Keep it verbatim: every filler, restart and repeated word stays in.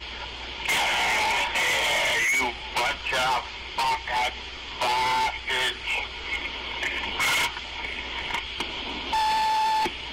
You bunch of fucking bastards.